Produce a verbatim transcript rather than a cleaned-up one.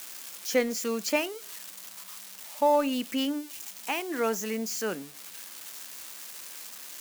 Chen Su-cheng, Ho Yee Ping and Rosaline Soon.